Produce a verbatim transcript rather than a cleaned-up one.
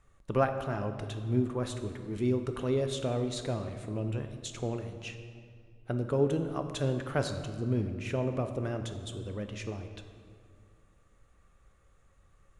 The black cloud that had moved westward revealed the clear, starry sky from under its torn edge, and the golden, upturned crescent of the moon shone above the mountains with a reddish light.